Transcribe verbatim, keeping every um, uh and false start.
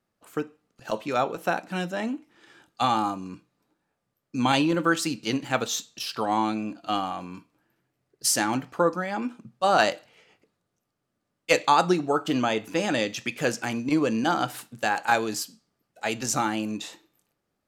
for help you out with that kind of thing. Um, my university didn't have a s- strong um, sound program, but it oddly worked in my advantage because I knew enough that I was I designed